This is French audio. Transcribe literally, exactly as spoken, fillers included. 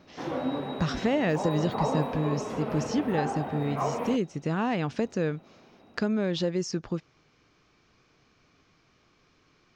Parfait, heu, ça veut dire que ça peut c'est possible, ça peut exister et cetera et en fait, heu, comme, heu, j'avais ce prof